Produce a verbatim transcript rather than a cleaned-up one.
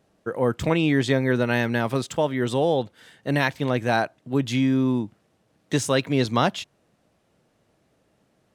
or, or twenty years younger than I am now, if I was twelve years old and acting like that, would you dislike me as much?